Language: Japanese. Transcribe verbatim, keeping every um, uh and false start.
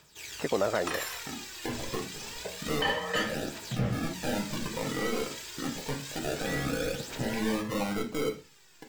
結構長いね。